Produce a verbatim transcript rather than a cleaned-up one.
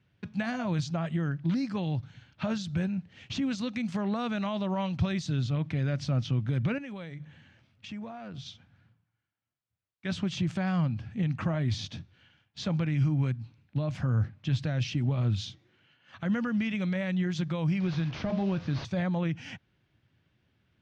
now is not your legal husband. She was looking for love in all the wrong places. Okay, that's not so good. But anyway, she was. Guess what she found in Christ? Somebody who would love her just as she was. I remember meeting a man years ago. He was in trouble with his family.